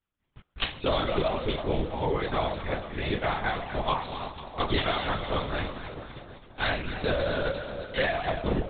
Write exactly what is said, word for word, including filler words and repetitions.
在個老師傅always asked me about how to ask, I'll give out my phone name, and uh, yeah,